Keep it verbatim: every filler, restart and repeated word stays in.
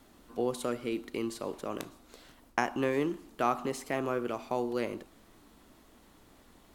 also heaped insults on him. At noon, darkness came over the whole land.